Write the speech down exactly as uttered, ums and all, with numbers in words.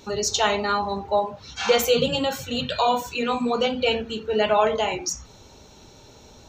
whether it's China, Hong Kong, they're sailing in a fleet of, you know, more than ten people at all times.